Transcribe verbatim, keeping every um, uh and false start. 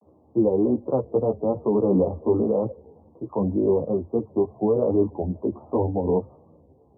La letra trata sobre la soledad que conlleva el sexo fuera del contexto amoroso.